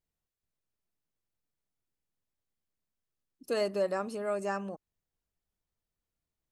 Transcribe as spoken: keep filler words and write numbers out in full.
对对，凉皮、肉夹馍。